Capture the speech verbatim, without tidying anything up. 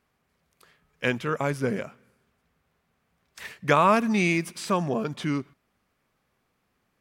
Enter Isaiah. God needs someone to